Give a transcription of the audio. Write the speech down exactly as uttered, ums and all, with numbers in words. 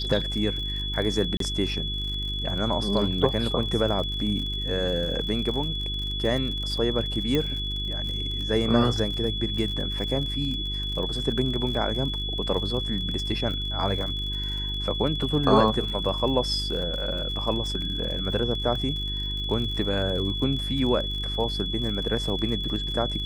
ده كتير حاجه زي البلاي ستيشن. يعني انا اصلا مم، المكان اللي تحفة. كنت بلعب بيه آه، بينج بونج كان سايبر كبير، يعني زي مم. مخزن كده كبير جدا، فكان في ترابيزات البينج بونج على جنب وترابيزات البلاي ستيشن على جنب. فكنت طول الوقت اه لما بخلص آه، بخلص ال- المدرسة بتاعتي كنت ب... ويكون في وقت فاصل بين المدرسة وبين الدروس بتاعتي،